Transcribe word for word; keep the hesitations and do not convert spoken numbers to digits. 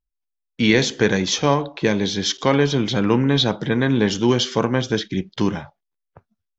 I és per això que a les escoles els alumnes aprenen les dues formes d'escriptura.